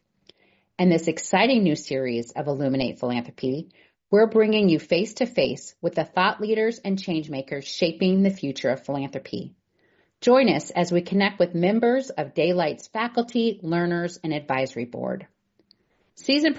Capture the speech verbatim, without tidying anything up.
In this exciting new series of Illuminate Philanthropy, we're bringing you face-to-face with the thought leaders and changemakers shaping the future of philanthropy. Join us as we connect with members of Daylight's faculty, learners, and advisory board. Season